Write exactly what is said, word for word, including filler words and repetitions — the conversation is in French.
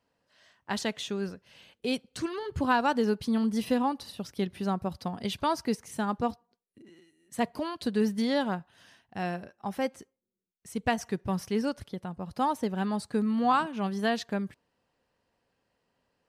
à chaque chose. Et tout le monde pourra avoir des opinions différentes sur ce qui est le plus important. Et je pense que c'est important, ça compte de se dire, euh, en fait, c'est pas ce que pensent les autres qui est important, c'est vraiment ce que moi, j'envisage comme